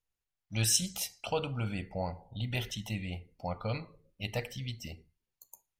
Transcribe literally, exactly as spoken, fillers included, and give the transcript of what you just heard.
Le site w w w point liberty t v point com est activité.